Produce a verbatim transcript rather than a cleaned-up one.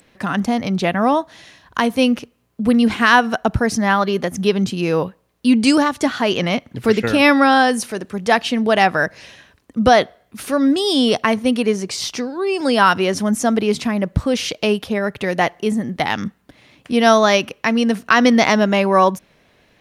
content in general. I think when you have a personality that's given to you, you do have to heighten it for, for the sure. cameras, for the production, whatever. But for me, I think it is extremely obvious when somebody is trying to push a character that isn't them. You know, like, I mean, the, I'm in the M M A world.